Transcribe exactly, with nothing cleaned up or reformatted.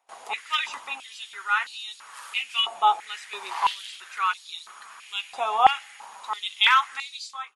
And close your fingers of your right hand and bump, bump. Let's move him forward to the trot again. Left toe up, turn it out maybe slightly.